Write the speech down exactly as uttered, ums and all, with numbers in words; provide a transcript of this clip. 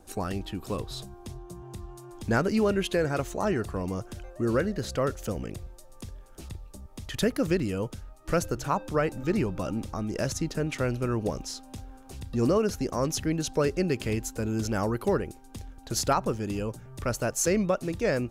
flying too close. Now that you understand how to fly your chroma, we're ready to start filming. To take a video, press the top right video button on the S T ten transmitter once. You'll notice the on-screen display indicates that it is now recording. To stop a video, press that same button again